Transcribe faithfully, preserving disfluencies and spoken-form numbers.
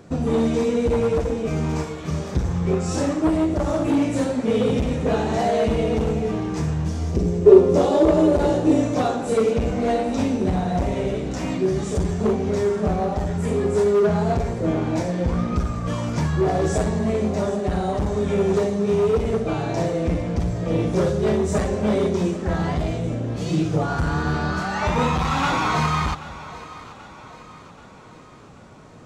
ฉันไม่ต้องที่จะมีใครก็เพราะว่ารักคือความจริงและยิ่งใหญ่ด้วยฉันคงไม่พร้อมที่จะรักใครปล่อยฉันให้เหงาเหงาอยู่อย่างนี้ไปให้คนอย่างฉันไม่มีใครดีกว่า